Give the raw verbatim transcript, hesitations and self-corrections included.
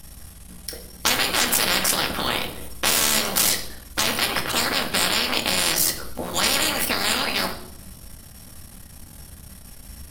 I think that's an excellent point. And I think part of betting is waiting through your